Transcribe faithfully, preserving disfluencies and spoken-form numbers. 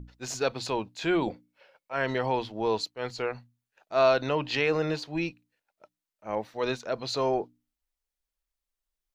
This is episode two. I am your host, Will Spencer. Uh, no Jalen this week uh, for this episode.